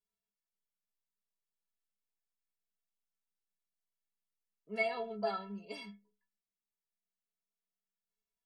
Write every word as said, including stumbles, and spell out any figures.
没有误导你。